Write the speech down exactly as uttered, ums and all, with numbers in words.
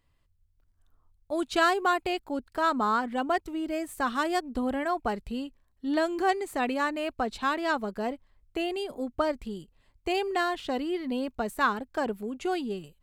ઊંચાઈ માટે કૂદકામાં, રમતવીરે સહાયક ધોરણો પરથી લંઘન સળિયાને પછાડ્યા વગર તેની ઉપરથી તેમના શરીરને પસાર કરવું જોઈએ.